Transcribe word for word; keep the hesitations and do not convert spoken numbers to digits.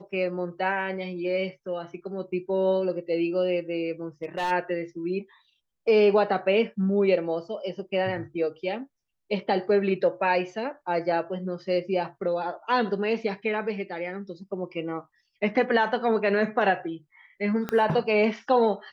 que montañas y esto, así como tipo lo que te digo de, de Monserrate, de subir. Eh, Guatapé es muy hermoso, eso queda en Antioquia. Está el pueblito Paisa, allá pues no sé si has probado. Ah, tú me decías que eras vegetariano, entonces como que no. Este plato como que no es para ti. Es un plato que es como